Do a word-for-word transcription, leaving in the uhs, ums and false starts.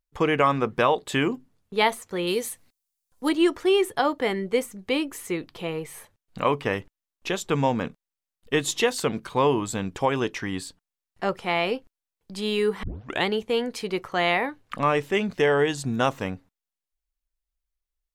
put it on the belt too? Yes, please. Would you please open this big suitcase? Okay, just a moment. It's just some clothes and toiletries. Okay. Do you have anything to declare? I think there is nothing.